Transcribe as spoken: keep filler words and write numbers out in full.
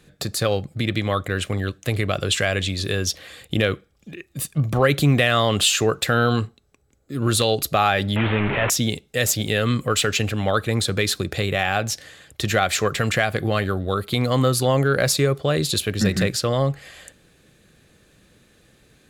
to tell B two B marketers when you're thinking about those strategies is, you know, breaking down short-term results by using S E M or search engine marketing. So basically paid ads to drive short-term traffic while you're working on those longer S E O plays, just because mm-hmm. they take so long.